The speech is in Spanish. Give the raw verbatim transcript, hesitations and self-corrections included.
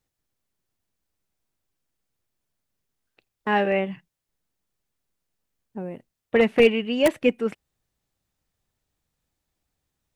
A ver, a ver. ¿Preferirías que tus